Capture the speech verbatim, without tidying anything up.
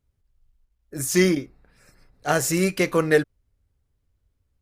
Sí, así que con el